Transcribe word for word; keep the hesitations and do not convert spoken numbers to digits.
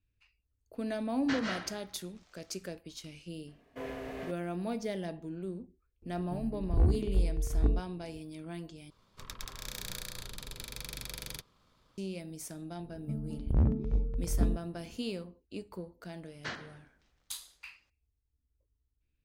Kuna maumbo matatu katika picha hii. Duara moja la buluu na maumbo mawili ya msambamba yenye rangi ya ya misambamba miwili. Misambamba hiyo iko kando ya duara.